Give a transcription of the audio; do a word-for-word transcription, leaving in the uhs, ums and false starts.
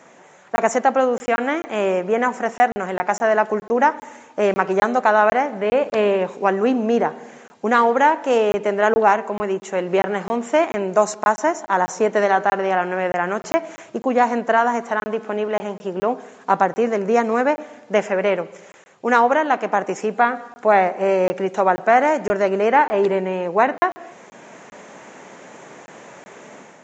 La Caseta Producciones eh, viene a ofrecernos en la Casa de la Cultura eh, Maquillando Cadáveres de eh, Juan Luis Mira, una obra que tendrá lugar, como he dicho, el viernes once en dos pases, a las siete de la tarde y a las nueve de la noche, y cuyas entradas estarán disponibles en Giglón a partir del día nueve de febrero. Una obra en la que participan pues, eh, Cristóbal Pérez, Jordi Aguilera e Irene Huerta.